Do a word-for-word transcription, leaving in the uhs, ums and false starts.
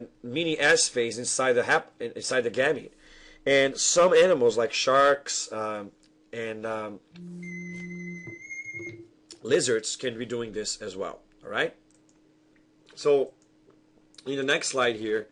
mini S phase inside the hap inside the gamete. And some animals like sharks um, and um, lizards can be doing this as well. All right. So in the next slide here,